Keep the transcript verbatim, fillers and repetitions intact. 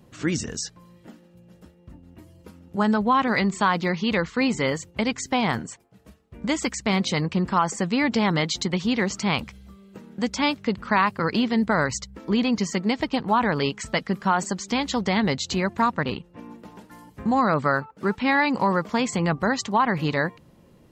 Freezes. When the water inside your heater freezes, it expands. This expansion can cause severe damage to the heater's tank. The tank could crack or even burst, leading to significant water leaks that could cause substantial damage to your property. Moreover, repairing or replacing a burst water heater